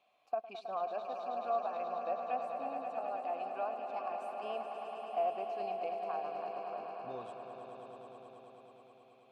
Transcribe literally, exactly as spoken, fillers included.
تا پیشنهاداتتون رو برای ما بفرستین تا در این راهی که هستیم بتونیم بهتر عمل کنیم.